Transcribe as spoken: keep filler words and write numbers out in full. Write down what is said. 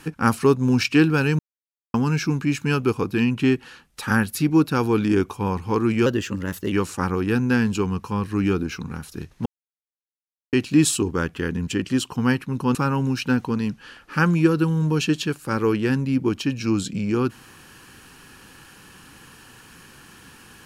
افراد مشکل برای زمانشون پیش میاد به خاطر اینکه ترتیب و توالی کارها رو یادشون رفته یا فرایند انجام کار رو یادشون رفته. ما چک لیست صحبت کردیم. چک لیست کمک میکنه فراموش نکنیم، هم یادمون باشه چه فرایندی با چه جزئیات